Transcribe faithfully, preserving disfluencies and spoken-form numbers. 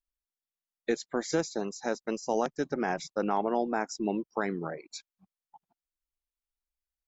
Its persistence has been selected to match the nominal maximum frame rate.